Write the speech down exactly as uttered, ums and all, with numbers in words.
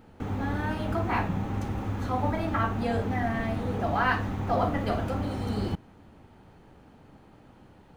ไม่ก็แบบเขาก็ไม่ได้รับเยอะไงแต่ว่าแต่ว่ามันเดี๋ยวมันก็มี